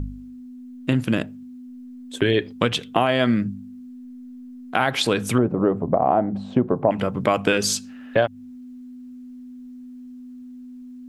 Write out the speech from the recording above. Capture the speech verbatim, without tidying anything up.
Infinite. Sweet. Which I am actually through the roof about. I'm super pumped up about this. Yeah.